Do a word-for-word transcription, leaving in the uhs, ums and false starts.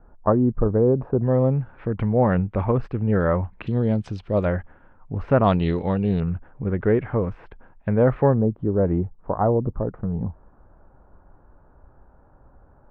Are ye purveyed, said Merlin, for to morn the host of Nero, King Rience's brother, will set on you or noon with a great host, and therefore make you ready, for I will depart from you.